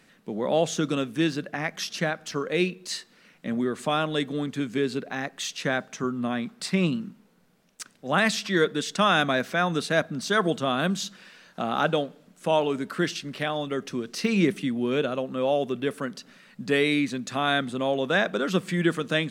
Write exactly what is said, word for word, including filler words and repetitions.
But we're also going to visit Acts chapter eight, and we are finally going to visit Acts chapter nineteen. Last year at this time, I have found this happen several times. Uh, I don't follow the Christian calendar to a T, if you would. I don't know all the different days and times and all of that, but there's a few different things